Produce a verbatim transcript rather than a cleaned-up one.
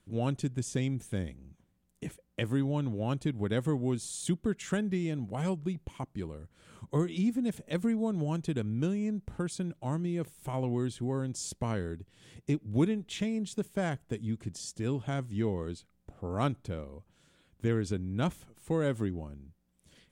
wanted the same thing, if everyone wanted whatever was super trendy and wildly popular, or even if everyone wanted a million-person army of followers who are inspired, it wouldn't change the fact that you could still have yours pronto. There is enough for everyone.